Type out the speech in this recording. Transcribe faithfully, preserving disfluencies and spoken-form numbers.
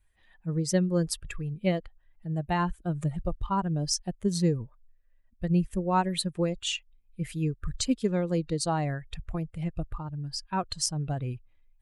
a resemblance between it and the bath of the hippopotamus at the zoo, beneath the waters of which, if you particularly desire to point the hippopotamus out to somebody,